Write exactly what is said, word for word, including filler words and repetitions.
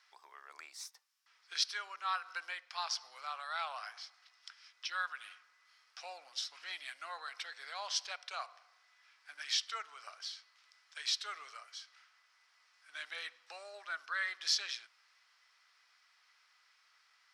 who were released. This deal would not have been made possible without our allies. Germany, Poland, Slovenia, Norway, and Turkey, they all stepped up, and they stood with us. They stood with us. And they made bold and brave decisions.